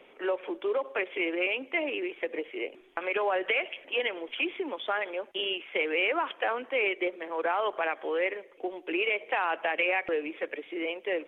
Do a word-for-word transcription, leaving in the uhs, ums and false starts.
los futuros presidentes y vicepresidentes. Ramiro Valdés tiene muchísimos años y se ve bastante desmejorado para poder cumplir esta tarea de vicepresidente del